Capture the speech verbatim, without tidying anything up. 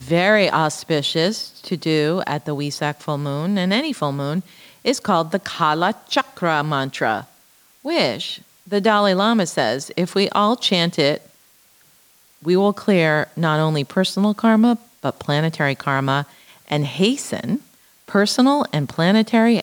very auspicious to do at the Wesak full moon and any full moon is called the Kala Chakra mantra, which the Dalai Lama says if we all chant it, we will clear not only personal karma, but planetary karma, and hasten personal and planetary